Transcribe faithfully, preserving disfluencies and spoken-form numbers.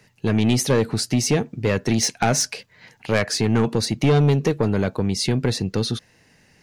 La ministra de Justicia, Beatriz Ask, reaccionó positivamente cuando la comisión presentó sus